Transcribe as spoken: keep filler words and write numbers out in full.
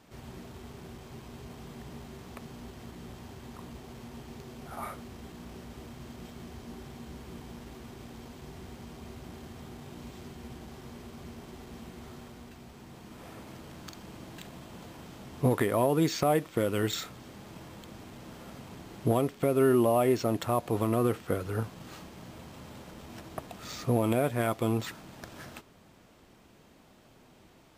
Okay, all these side feathers, one feather lies on top of another feather. So when that happens,